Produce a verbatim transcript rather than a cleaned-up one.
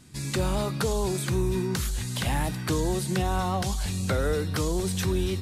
Dog goes woof, cat goes meow, bird goes tweet.